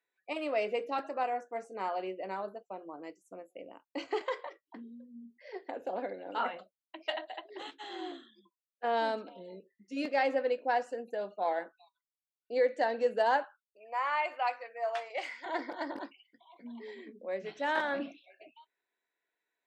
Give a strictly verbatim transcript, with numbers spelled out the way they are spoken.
Anyways, they talked about our personalities, and I was the fun one. I just want to say that. That's all I remember. Oh. um, okay. Do you guys have any questions so far? Your tongue is up. Nice, Doctor Billy. Where's your tongue?